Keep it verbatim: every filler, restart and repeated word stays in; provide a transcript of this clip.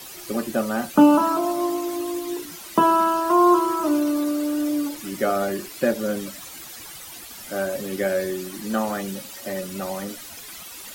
Coba kita na you go seven uh, and you go nine and nine